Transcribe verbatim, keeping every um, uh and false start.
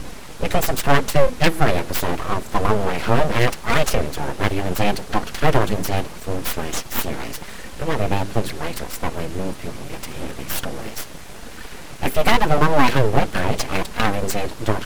You can subscribe to every episode of The Long Way Home at iTunes or at radionz.co.nz forward slash series. And while you're there, please rate us, that way more people get to hear these stories. If you go to the Long Way Home webpage at r n z dot